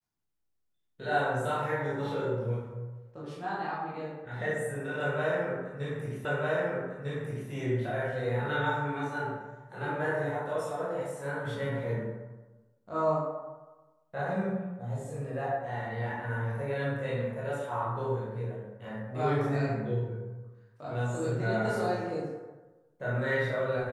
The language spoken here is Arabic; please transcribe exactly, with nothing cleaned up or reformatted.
لا انا بصراحه احب اتناشر الظهر. طب اشمعنى يا عم جامد؟ احس ان انا فاهم نمت كتير، فاهم نمت كتير مش عارف ليه. يعني انا مهما مثلا انام بدري حتى واصحى بدري احس ان انا مش نايم حلو. اه. فاهم؟ بحس ان لا يعني لا انا محتاج انام تاني، محتاج اصحى على الظهر كده، يعني دي فاهمك روتين ايوه. الظهر. فاهمك. طب بس ف اديني انت سؤال كده. طب ماشي اقول لك